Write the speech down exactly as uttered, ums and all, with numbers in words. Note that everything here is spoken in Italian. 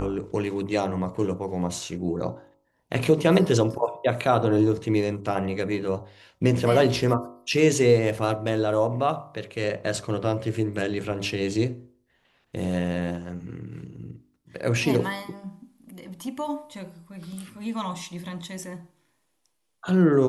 hollywoodiano, ma quello poco ma sicuro, è che ultimamente si è un po' appiaccato negli ultimi vent'anni, capito? Mentre magari il Sì. cinema francese fa bella roba, perché escono tanti film belli francesi. Ehm, è Eh, ma uscito. è- tipo? Cioè, chi, chi conosci di francese? Allora,